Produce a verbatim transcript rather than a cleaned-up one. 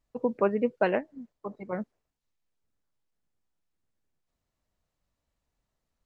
খুব positive colour, করতে পারো।